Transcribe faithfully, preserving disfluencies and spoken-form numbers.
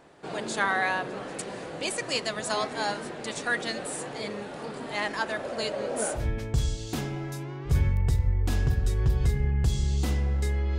which are um, basically the result of detergents in, and other pollutants.